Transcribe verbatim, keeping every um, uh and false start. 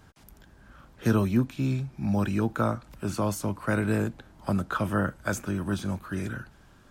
Hiroyuki Morioka is also credited on the cover as the original creator.